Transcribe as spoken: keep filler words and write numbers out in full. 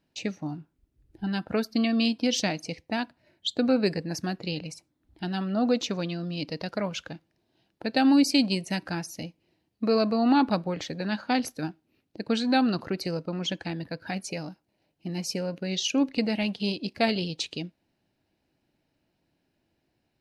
Чего? Она просто не умеет держать их так, чтобы выгодно смотрелись. Она много чего не умеет, эта крошка. Потому и сидит за кассой. Было бы ума побольше, да нахальства, так уже давно крутила бы мужиками, как хотела. И носила бы и шубки дорогие, и колечки.